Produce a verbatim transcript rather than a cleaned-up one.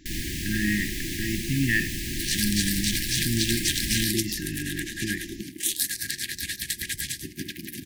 I, I think that um, this is correct.